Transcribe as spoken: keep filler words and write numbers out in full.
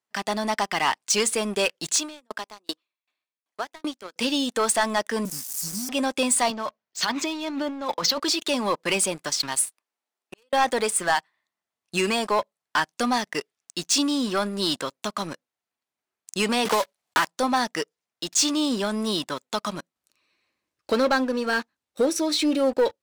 方の中から抽選でいちめいの方に、ワタミとテリー伊藤さんが組んだ売上の天才のさんぜんえんぶんのお食事券をプレゼントします。メールアドレスは、夢ごアットマークいちにーよんにードットコム、夢ごアットマークいちにーよんにードットコム。この番組は放送終了後、